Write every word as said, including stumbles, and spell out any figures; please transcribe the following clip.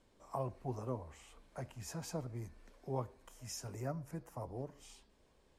Al poderós, a qui s'ha servit o a qui se li han fet favors,